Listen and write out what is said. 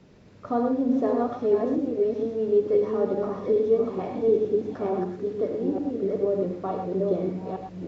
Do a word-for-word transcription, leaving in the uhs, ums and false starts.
Calling himself Kevin, he related how the Caucasian had hit his car repeatedly before the fight began.